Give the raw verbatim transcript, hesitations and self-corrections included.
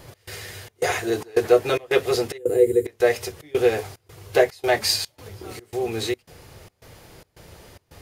ja, dat, dat nummer representeert eigenlijk het echte pure Tex-Mex gevoel muziek.